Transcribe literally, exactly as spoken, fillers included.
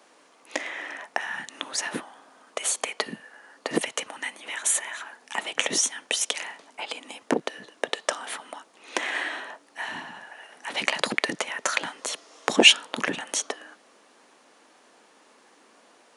Euh, nous avons décidé de, de fêter mon anniversaire avec le sien, puisqu'elle elle est née peu de, peu de temps avant moi, euh, avec la troupe de théâtre lundi prochain, donc le lundi de